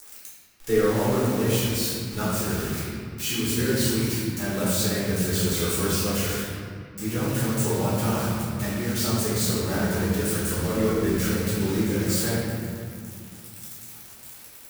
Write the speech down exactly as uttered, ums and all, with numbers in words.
They are all revelations, not theory. She was very sweet and left saying that this was her first lecture. You don't come for one time and hear something so radically different from what you have been trained to believe and expect.